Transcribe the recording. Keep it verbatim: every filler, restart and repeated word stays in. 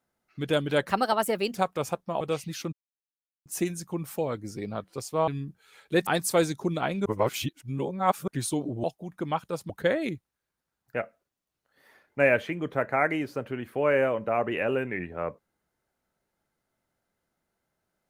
Mit der, mit der Kamera, was ihr erwähnt habt, das hat man aber das nicht schon zehn Sekunden vorher gesehen hat. Das war in ein, zwei Sekunden eingebaut. Wirklich so auch gut gemacht, dass man okay. Ja. Naja, Shingo Takagi ist natürlich vorher und Darby Allin. Ich habe